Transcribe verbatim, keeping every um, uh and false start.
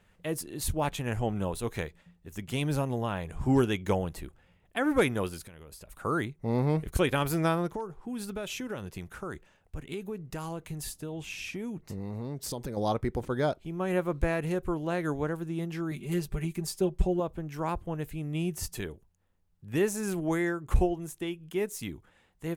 It's, it's watching at home knows, okay, if the game is on the line, who are they going to? Everybody knows it's going to go to Steph Curry. Mm-hmm. If Klay Thompson's not on the court, who's the best shooter on the team? Curry. But Iguodala can still shoot. Mm-hmm. Something a lot of people forget. He might have a bad hip or leg or whatever the injury is, but he can still pull up and drop one if he needs to. This is where Golden State gets you. They have